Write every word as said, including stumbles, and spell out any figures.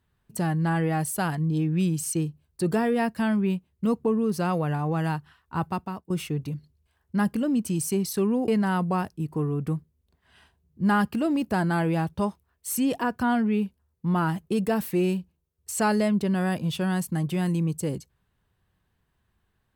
kilomita narị asaa na iri ise tụgharịa aka nri n'okporo ụzọ awara awara Apapa Oshodi, na kilomita ise soro ụzọ na-agba Ikorodu, na kilomita narị atọ si aka nri ma ị gafee Salem General Insurance Nigeria Limited.